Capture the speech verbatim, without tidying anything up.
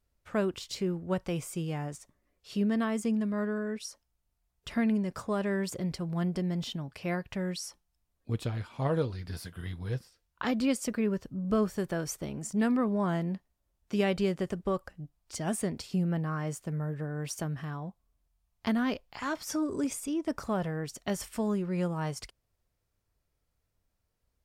approach to what they see as humanizing the murderers, turning the Clutters into one-dimensional characters. Which I heartily disagree with. I disagree with both of those things. Number one, the idea that the book doesn't humanize the murderers somehow. And I absolutely see the Clutters as fully realized.